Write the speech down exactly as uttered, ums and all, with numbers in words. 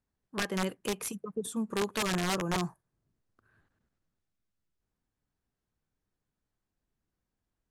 va a tener éxito, que es un producto ganador o no.